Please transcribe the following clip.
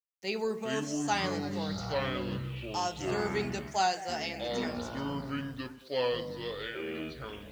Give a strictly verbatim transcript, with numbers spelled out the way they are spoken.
They were both they were silent for a time, observing the plaza and the townspeople.